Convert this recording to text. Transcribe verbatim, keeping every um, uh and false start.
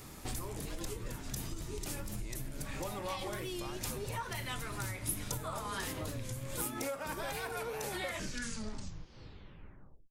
Going the wrong way. You know that never works. Come on.